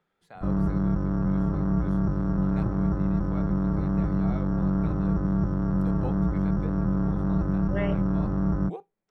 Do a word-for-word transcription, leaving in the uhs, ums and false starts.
Ça observe un peu plus, plus en harmonie des fois avec notre intérieur, ou en temps de, de pause, que j'appelle, de pause mentale. Ouais.